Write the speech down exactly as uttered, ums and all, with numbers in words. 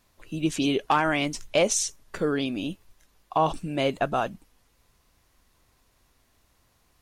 He defeated Iran's S. Karimi Ahmedabad.